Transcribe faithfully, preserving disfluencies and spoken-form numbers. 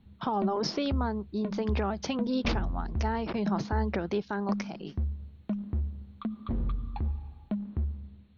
何老師問現正在青衣長環街勸學生早啲返屋企